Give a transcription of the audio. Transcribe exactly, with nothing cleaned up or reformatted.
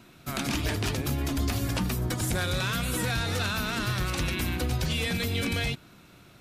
salaam salaam yéen ñu may